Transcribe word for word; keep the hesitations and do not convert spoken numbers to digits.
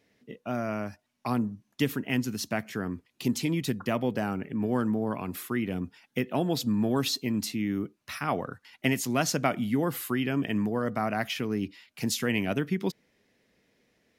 uh, on different ends of the spectrum continue to double down more and more on freedom, it almost morphs into power. And it's less about your freedom and more about actually constraining other people's.